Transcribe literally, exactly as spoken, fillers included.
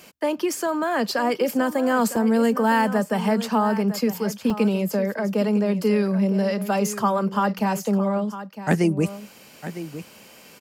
Thank you so much. I, if so nothing much. else, I'm I, really glad else, that the I'm Hedgehog really and Toothless Pekingese are, are getting their due in the advice column podcasting world. Are they with? Are they with?